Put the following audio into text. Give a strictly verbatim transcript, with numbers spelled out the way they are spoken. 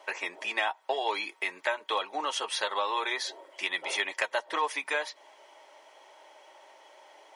Argentina hoy, en tanto algunos observadores tienen visiones catastróficas,